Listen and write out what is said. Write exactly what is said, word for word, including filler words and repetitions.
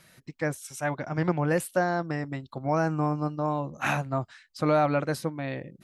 Críticas, o sea, a mí me molesta, me, me incomoda, no, no, no, ah, no, solo de hablar de eso me,